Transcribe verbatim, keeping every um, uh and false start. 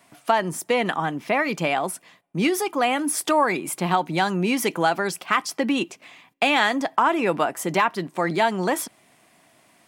Fun spin on fairy tales, Musicland stories to help young music lovers catch the beat, and audiobooks adapted for young listeners.